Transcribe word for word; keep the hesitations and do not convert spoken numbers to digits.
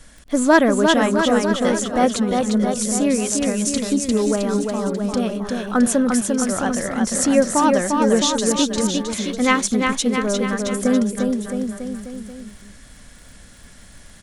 His letter, His which letter, I enclosed with this, begged me in the most serious terms to keep you away on the following day, on some excuse or other, and to see your father, who wished to speak to me, and asked me particularly not to say anything.